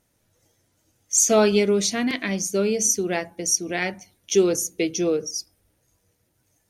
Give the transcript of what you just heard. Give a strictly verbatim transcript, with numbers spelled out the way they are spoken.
سایه روشن اجزای صورت به صورت جز به جز